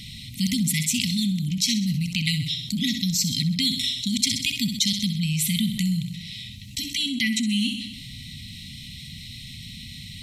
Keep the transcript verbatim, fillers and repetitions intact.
Với tổng giá trị hơn bốn trăm mười mươi tỷ đồng cũng là con số ấn tượng, hỗ trợ tích cực cho tâm lý giới đầu tư. Thông tin đáng chú ý,